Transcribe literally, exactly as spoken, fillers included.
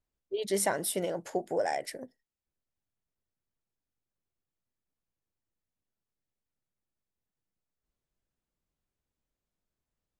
一直想去那个瀑布来着。